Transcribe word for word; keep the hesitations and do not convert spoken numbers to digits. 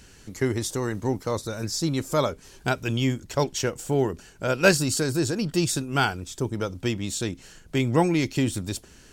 Coup historian, broadcaster and senior fellow at the New Culture Forum. Uh, Leslie says this: any decent man, she's talking about the B B C, being wrongly accused of this